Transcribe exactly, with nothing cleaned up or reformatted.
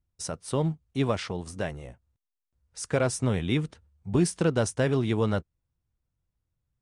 с отцом и вошел в здание. Скоростной лифт быстро доставил его на